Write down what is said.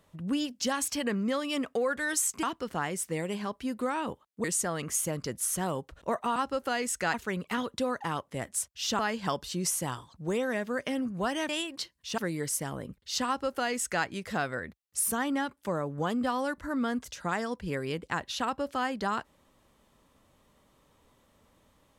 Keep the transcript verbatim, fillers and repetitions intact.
We just hit a million orders. Shopify's there to help you grow. We're selling scented soap, or Shopify's got offering outdoor outfits. Shopify helps you sell wherever and whatever age for you're selling. Shopify's got you covered. Sign up for a one dollar per month trial period at Shopify dot com.